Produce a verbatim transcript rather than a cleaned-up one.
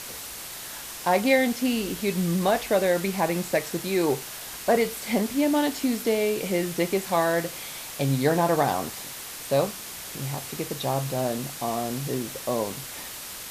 I guarantee he'd much rather be having sex with you. But it's ten p.m. on a Tuesday, his dick is hard, and you're not around. So he has to get the job done on his own.